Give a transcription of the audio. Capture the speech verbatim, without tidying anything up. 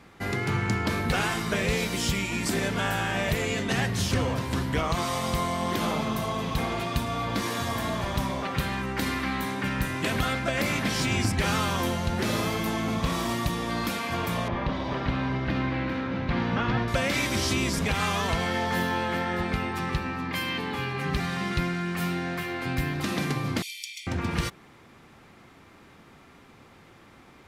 My baby, she's M I A, and that's short for gone. Yeah, my baby, she's gone. My baby, she's gone.